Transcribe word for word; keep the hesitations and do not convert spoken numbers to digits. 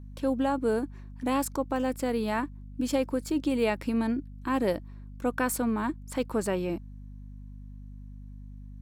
थेवब्लाबो राजगपालाचारिआ बिसायख'थि गेलेयाखैमोन आरो प्रकाशमआ सायख'जायो।